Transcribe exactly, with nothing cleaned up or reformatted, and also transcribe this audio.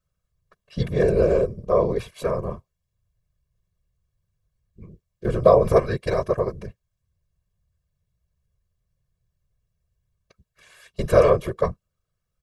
티비에는 나오기 쉽지 않아. 음, 요즘 나온 사람도 있긴 하더라, 근데. 힌트 하나만 줄까?